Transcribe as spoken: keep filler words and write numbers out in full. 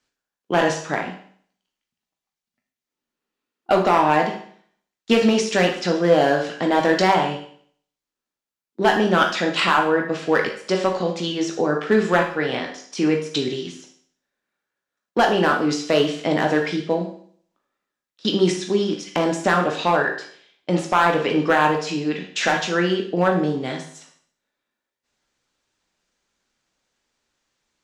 Let us pray. O God, give me strength to live another day. Let me not turn coward before its difficulties or prove recreant to its duties. Let me not lose faith in other people. Keep me sweet and sound of heart in spite of ingratitude, treachery, or meanness.